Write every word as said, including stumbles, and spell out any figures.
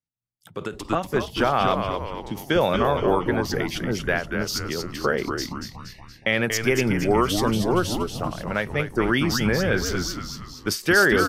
But the toughest job to fill in our organization is that in the skilled trades. And it's getting worse and worse with time. And I think the reason is, is the stereotype